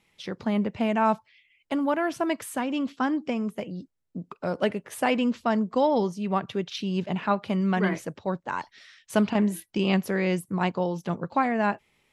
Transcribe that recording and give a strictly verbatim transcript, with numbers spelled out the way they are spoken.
What's your plan to pay it off? And what are some exciting, fun things that you, uh, like exciting, fun goals you want to achieve, and how can money right. support that? Sometimes the answer is my goals don't require that.